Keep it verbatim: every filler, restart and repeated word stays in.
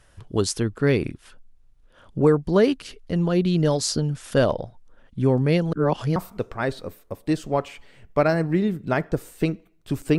was their grave. Where Blake and Mighty Nelson fell, your manly... Half the price of, of this watch, but I really like to think to think